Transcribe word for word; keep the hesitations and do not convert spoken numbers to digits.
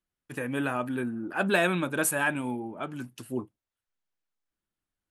بتعملها قبل ال... قبل ايام المدرسه يعني وقبل الطفوله؟